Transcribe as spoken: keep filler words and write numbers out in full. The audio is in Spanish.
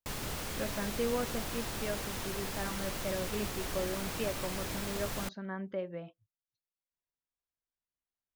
Los antiguos egipcios utilizaron el jeroglífico de un pie como sonido consonante "b".